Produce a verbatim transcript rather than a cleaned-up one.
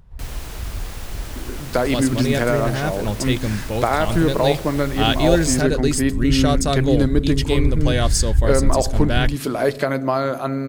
da eben über diesen Tellerrand schauen. Und dafür braucht man dann eben uh, auch diese konkreten Termine mit den Kunden, ähm, auch Kunden, die vielleicht gar nicht mal an